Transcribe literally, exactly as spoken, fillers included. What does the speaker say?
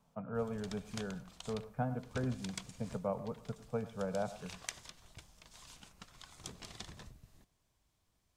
on earlier this year, so it's kind of crazy to think about what took place right after.